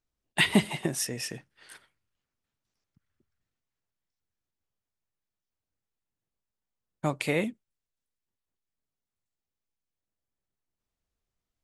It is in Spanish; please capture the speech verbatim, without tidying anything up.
Sí, sí. Ok.